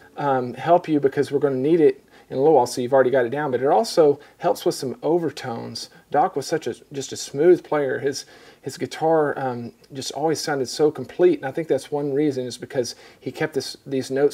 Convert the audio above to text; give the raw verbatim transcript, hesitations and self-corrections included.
um, help you because we're going to need it in a little while, so you've already got it down, but it also helps with some overtones. Doc was such a just a smooth player. His his guitar um, just always sounded so complete, and I think that's one reason is because he kept this these notes